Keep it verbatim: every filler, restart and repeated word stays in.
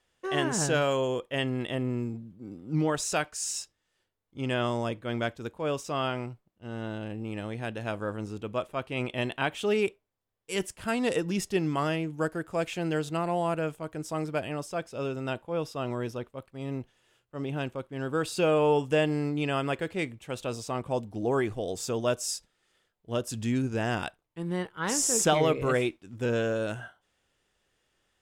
Yeah. And so, and and more sucks, you know, like going back to the Coil song, uh, you know, we had to have references to butt fucking. And actually, it's kind of, at least in my record collection, there's not a lot of fucking songs about anal sex other than that Coil song where he's like, fuck me in from behind, fuck me in reverse. So then, you know, I'm like, okay, Trust has a song called Glory Hole. So let's, let's do that. And then I'm so celebrate curious. the